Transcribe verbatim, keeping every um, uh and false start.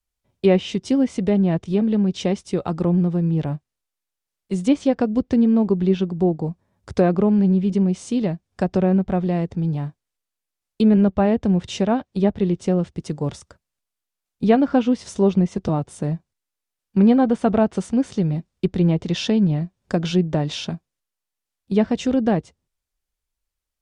и ощутила себя неотъемлемой частью огромного мира. Здесь я как будто немного ближе к Богу, к той огромной невидимой силе, которая направляет меня. Именно поэтому вчера я прилетела в Пятигорск. Я нахожусь в сложной ситуации. Мне надо собраться с мыслями и принять решение, как жить дальше. Я хочу рыдать.